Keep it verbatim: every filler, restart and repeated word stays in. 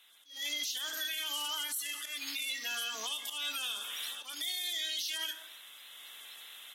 من شر غاسق إذا وقب ومن شر